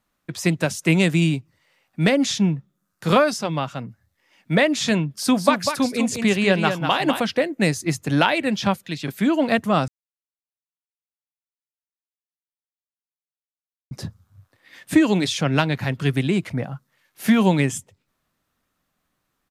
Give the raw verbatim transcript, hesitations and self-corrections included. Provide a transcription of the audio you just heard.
sind das Dinge wie Menschen größer machen, Menschen zu, zu Wachstum, Wachstum inspirieren. inspirieren. Nach, nach meinem mein Verständnis ist leidenschaftliche Führung etwas. Führung ist schon lange kein Privileg mehr. Führung ist